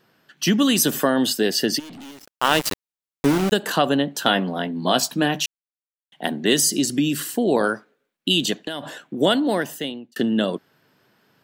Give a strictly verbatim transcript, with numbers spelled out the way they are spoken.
Jubilees affirms this as Isaac, whom the covenant timeline must match, and this is before Egypt. Now, one more thing to note.